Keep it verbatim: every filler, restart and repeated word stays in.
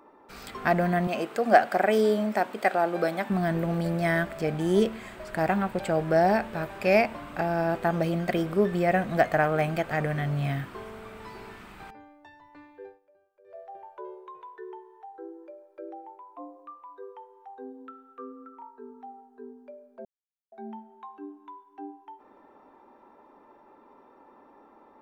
Adonannya itu nggak kering tapi terlalu banyak mengandung minyak. Jadi sekarang aku coba pakai uh, tambahin terigu biar nggak terlalu lengket adonannya.